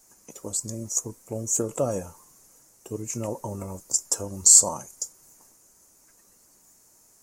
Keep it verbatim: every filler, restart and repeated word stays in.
It was named for Bloomfield Dyer, the original owner of the town site.